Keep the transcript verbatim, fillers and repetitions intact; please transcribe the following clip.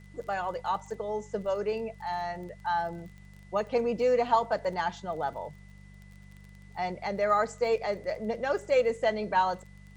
by all the obstacles to voting, and um, what can we do to help at the national level? And and there are state, uh, no state is sending ballots